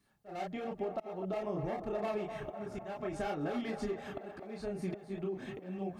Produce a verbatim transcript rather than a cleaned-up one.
તલાટીઓનું પોતાના હોદ્દાનો રોપ રવાવી અને સીધા પૈસા લઈ લે છે અને કમિશન સીધે સીધું એમનું